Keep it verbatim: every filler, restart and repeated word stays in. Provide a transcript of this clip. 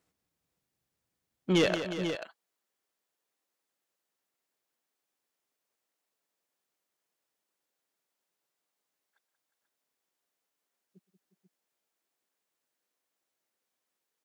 Yeah, yeah. yeah.